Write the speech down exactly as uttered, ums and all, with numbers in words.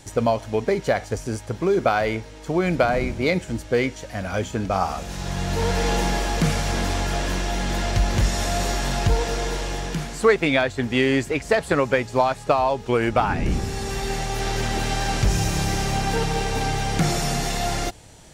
the multiple beach accesses to Blue Bay, Tawoon Bay, the entrance beach and Ocean Bars. Sweeping ocean views, exceptional beach lifestyle, Blue Bay.